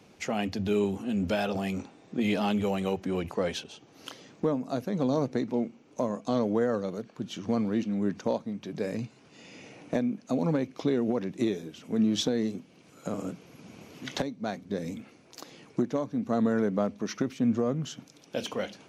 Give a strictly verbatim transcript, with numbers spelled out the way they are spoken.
trying to do in battling the ongoing opioid crisis? Well, I think a lot of people are unaware of it, which is one reason we're talking today. And I want to make clear what it is. When you say uh, Take Back Day, we're talking primarily about prescription drugs. That's correct.